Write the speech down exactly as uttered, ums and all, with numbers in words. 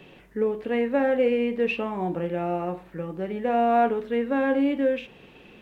L'autre est vallée de chambre et la fleur de lilas, l'autre est vallée de chambre.